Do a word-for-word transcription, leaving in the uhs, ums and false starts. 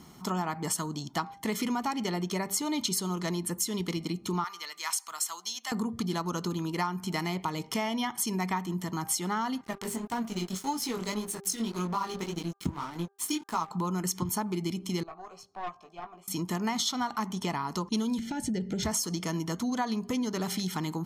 contro l'Arabia Saudita. Tra i firmatari della dichiarazione ci sono organizzazioni per i diritti umani della diaspora saudita, gruppi di lavoratori migranti da Nepal e Kenya, sindacati internazionali, rappresentanti dei tifosi e organizzazioni globali per i diritti umani. Steve Cockburn, responsabile diritti del lavoro e sport di Amnesty International, ha dichiarato: in ogni fase del processo di candidatura l'impegno della FIFA nei confronti